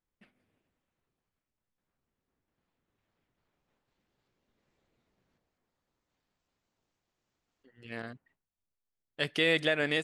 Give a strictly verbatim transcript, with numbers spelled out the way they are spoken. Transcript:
Ya. Es que, claro, en, es-